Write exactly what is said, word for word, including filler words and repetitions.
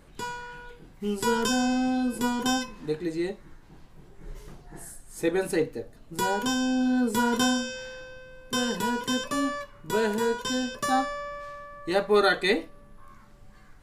जरा जरा देख लीजिए सेवन साइड तक जरा जरा बहकता बहकता यहाँ पर आके